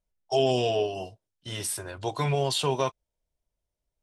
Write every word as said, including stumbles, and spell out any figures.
おー、いいですね。僕も小学